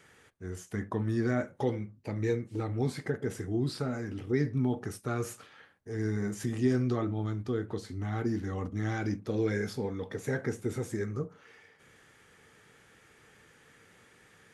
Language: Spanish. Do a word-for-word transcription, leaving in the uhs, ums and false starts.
Este, comida, con también la música que se usa, el ritmo que estás eh, siguiendo al momento de cocinar y de hornear y todo eso, o lo que sea que estés haciendo.